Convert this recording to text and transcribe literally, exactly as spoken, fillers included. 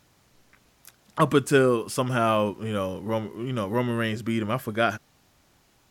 up until somehow, you know, Roman, you know, Roman Reigns beat him. I forgot